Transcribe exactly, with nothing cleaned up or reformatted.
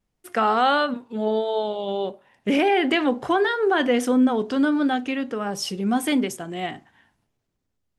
ですか？もう、えー、でもコナンまでそんな大人も泣けるとは知りませんでしたね。